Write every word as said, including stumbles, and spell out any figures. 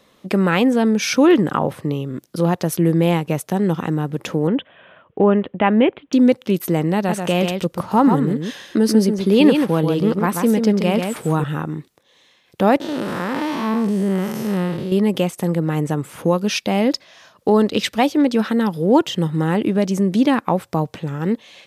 gemeinsame Schulden aufnehmen. So hat das Le Maire gestern noch einmal betont. Und damit die Mitgliedsländer das, das Geld, Geld bekommen, bekommen, müssen, müssen sie Pläne, Pläne vorlegen, was, was sie mit dem Geld, Geld vorhaben. Deutschland hat Pläne gestern gemeinsam vorgestellt. Und ich spreche mit Johanna Roth nochmal über diesen Wiederaufbauplan,